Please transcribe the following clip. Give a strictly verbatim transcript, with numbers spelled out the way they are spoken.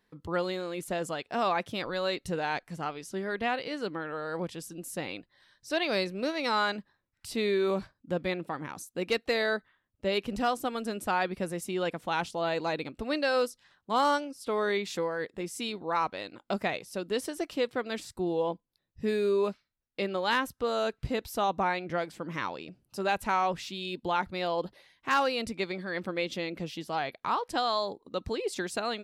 brilliantly says like, oh, I can't relate to that because obviously her dad is a murderer, which is insane. So anyways, moving on to the abandoned farmhouse. They get there. They can tell someone's inside because they see like a flashlight lighting up the windows. Long story short, they see Robin. Okay, so this is a kid from their school who, in the last book, Pip saw buying drugs from Howie. So that's how she blackmailed Howie into giving her information because she's like, I'll tell the police you're selling